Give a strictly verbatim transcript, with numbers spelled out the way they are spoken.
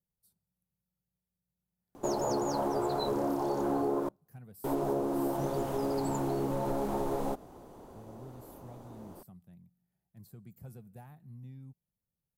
kind of a we're really struggling with something. And so because of that new